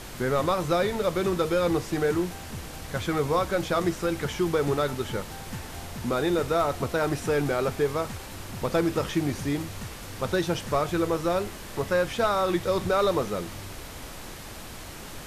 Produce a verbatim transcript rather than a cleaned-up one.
במאמר זין רבנו מדבר על נושאים אלו, כאשר מבואר כאן שעם ישראל קשור באמונה הקדושה. מעניין לדעת מתי עם ישראל מעל הטבע, מתי מתרחשים ניסים, מתי יש השפעה של המזל, מתי אפשר להתעלות מעל המזל.